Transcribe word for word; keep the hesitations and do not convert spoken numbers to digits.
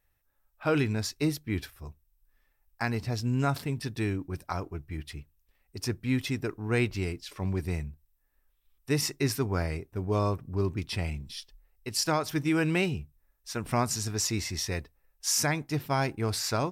Holiness is beautiful, and it has nothing to do with outward beauty. It's a beauty that radiates from within. This is the way the world will be changed. It starts with you and me. Saint Francis of Assisi said, "Sanctify yourself